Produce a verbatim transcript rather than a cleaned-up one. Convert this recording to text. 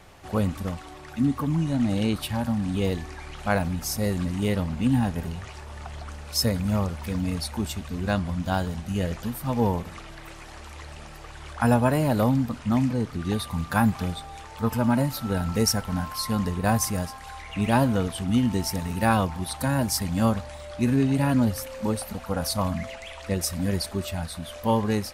Encuentro, en mi comida me echaron hiel, para mi sed me dieron vinagre. Señor, que me escuche tu gran bondad el día de tu favor. Alabaré al nombre de tu Dios con cantos, proclamaré su grandeza con acción de gracias. Mirad a los humildes y alegraos, buscad al Señor y revivirá vuestro corazón. Que el Señor escucha a sus pobres